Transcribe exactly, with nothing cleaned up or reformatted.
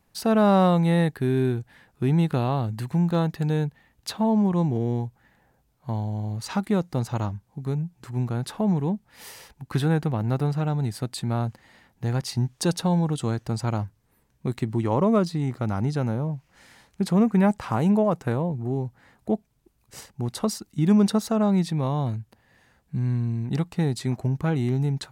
첫사랑의 그 의미가 누군가한테는 처음으로 뭐 어, 사귀었던 사람, 혹은 누군가는 처음으로 뭐 그전에도 만나던 사람은 있었지만 내가 진짜 처음으로 좋아했던 사람, 뭐 이렇게 뭐 여러 가지가 나뉘잖아요. 근데 저는 그냥 다인 것 같아요. 뭐 꼭 뭐 첫 이름은 첫사랑이지만 음, 이렇게 지금 공팔이일 님